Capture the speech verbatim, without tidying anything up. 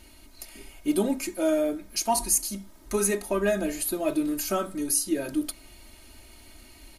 Et donc, euh, je pense que ce qui posait problème à, justement à Donald Trump, mais aussi à d'autres